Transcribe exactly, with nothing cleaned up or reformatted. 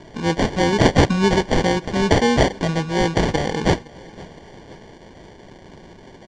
with the host of Music Play Places and Awards Shows.